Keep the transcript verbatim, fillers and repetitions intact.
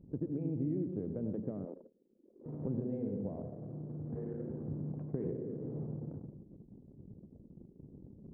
What does it mean to you, sir, Benedict Arnold? What does the name imply? Trader. Trader.